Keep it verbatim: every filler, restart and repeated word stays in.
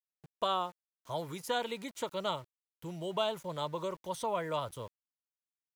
पप्पा, हांव विचार लेगीत शकना तूं मोबायल फोनाबगर कसो वाडलो हाचो.